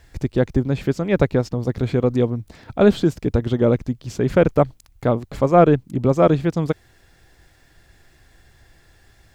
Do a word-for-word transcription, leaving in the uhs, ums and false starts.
Galaktyki aktywne świecą nie tak jasno w zakresie radiowym, ale wszystkie, także galaktyki Seyferta, kwazary i blazary świecą w zakresie